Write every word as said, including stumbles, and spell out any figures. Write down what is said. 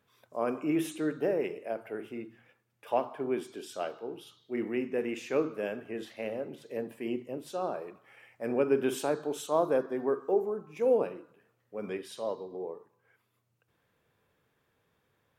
On Easter Day, after he talked to his disciples, we read that he showed them his hands and feet and side. And when the disciples saw that, they were overjoyed when they saw the Lord.